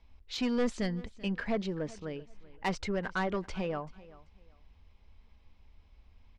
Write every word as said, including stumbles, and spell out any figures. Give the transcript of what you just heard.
She listened incredulously as to an idle tale.